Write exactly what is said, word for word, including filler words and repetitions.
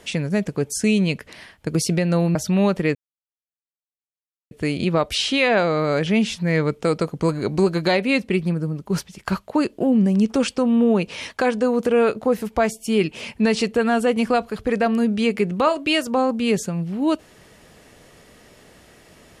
Мужчина, знаете, такой циник, такой себе на ум смотрит. И вообще женщины вот только благоговеют перед ним и думают: господи, какой умный, не то что мой. Каждое утро кофе в постель, значит, на задних лапках передо мной бегает. Балбес балбесом. Вот.